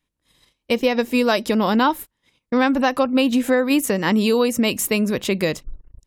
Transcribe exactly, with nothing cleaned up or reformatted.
If you ever feel like you're not enough, remember that God made you for a reason, and he always makes things which are good.